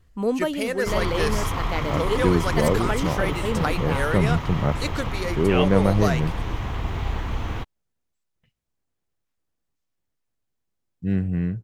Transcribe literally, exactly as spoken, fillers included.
மும்பையில் உள்ள லேனர்ஸ் அகாடமியில் தனது பள்ளி படிப்பை முடித்தார். Mm-hmm.